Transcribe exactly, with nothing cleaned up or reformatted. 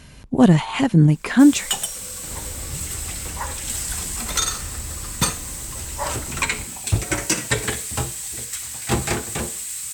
What a heavenly country.